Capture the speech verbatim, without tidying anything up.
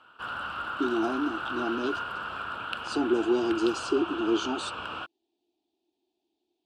Une reine, née en mai, semble avoir exercé une régence